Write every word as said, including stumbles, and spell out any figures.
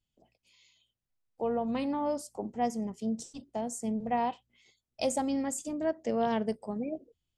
Por lo menos comprarse una finquita, sembrar, esa misma siembra te va a dar de comer